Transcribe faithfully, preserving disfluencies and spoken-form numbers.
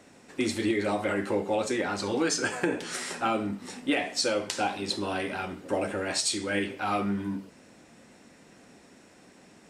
These videos are very poor quality, as always. um, yeah, so that is my um, Bronica S two A. Um,